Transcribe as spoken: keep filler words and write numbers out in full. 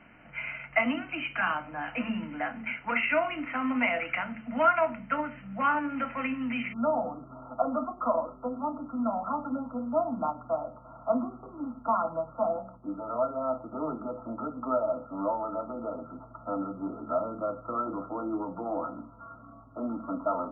An English gardener in England was showing some Americans one of those wonderful English lawns, and of course they wanted to know how to make a lawn like that. And this English gardener said, "He said, all you have to do is get some good grass and roll it every day for six hundred years. I heard that story before you were born." Englishmen tell us